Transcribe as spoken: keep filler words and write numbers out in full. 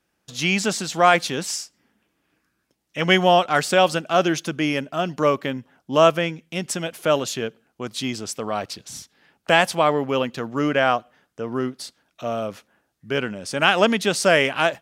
Jesus is righteous, and we want ourselves and others to be in unbroken, loving, intimate fellowship with Jesus the righteous. That's why we're willing to root out the roots of bitterness. And I, let me just say, I,